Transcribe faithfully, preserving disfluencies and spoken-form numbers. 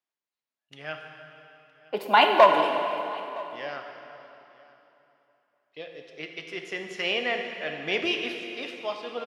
Yeah. It's mind boggling. Yeah. Yeah, it's it, it's it's insane, and and maybe if if possible,